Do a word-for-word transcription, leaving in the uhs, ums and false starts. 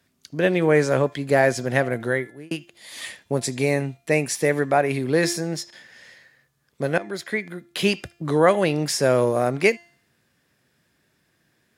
But anyways, I hope you guys have been having a great week. Once again, thanks to everybody who listens. My numbers keep, keep growing, so I'm getting...